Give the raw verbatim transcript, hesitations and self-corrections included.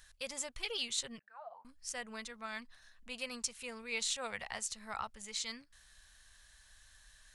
"It is a pity you shouldn't go," said Winterbourne, beginning to feel reassured as to her opposition.